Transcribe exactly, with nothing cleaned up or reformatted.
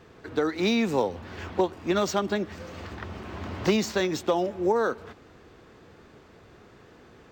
They're evil. Well, you know something? These things don't work.